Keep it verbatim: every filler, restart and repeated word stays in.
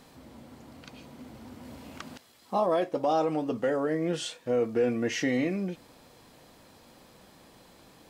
Alright, the bottom of the bearings have been machined.